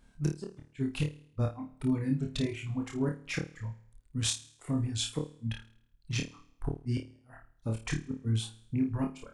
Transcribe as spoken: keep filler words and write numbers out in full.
This picture came about through an invitation which Ray Churchill received from his friend Jacques Poirier of Two Rivers, New Brunswick.